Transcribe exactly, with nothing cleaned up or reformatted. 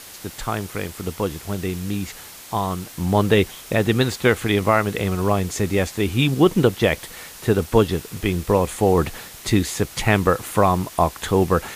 the time frame for the budget when they meet on Monday. Uh, the Minister for the Environment, Eamon Ryan, said yesterday he wouldn't object to the budget being brought forward to September from October.